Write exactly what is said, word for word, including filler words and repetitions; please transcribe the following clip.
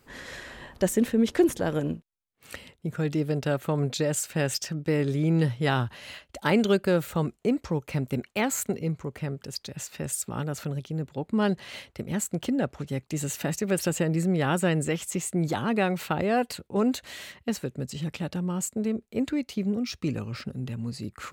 Das sind für mich Künstlerinnen. Nicole Deventer vom Jazzfest Berlin. Ja, Eindrücke vom Impro-Camp, dem ersten Impro-Camp des Jazzfests, waren das von Regine Bruckmann, dem ersten Kinderprojekt dieses Festivals, das ja in diesem Jahr seinen sechzigsten Jahrgang feiert. Und es widmet sich erklärtermaßen dem Intuitiven und Spielerischen in der Musik.